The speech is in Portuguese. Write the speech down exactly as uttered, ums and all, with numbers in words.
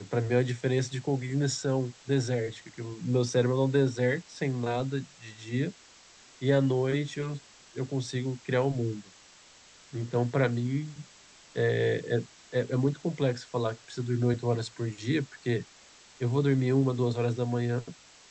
Para mim é a diferença de cognição desértica, que o meu cérebro é um deserto, sem nada de dia, e à noite eu, eu consigo criar o mundo. Então, para mim, é, é, é é muito complexo falar que precisa dormir oito horas por dia, porque eu vou dormir uma, duas horas da manhã,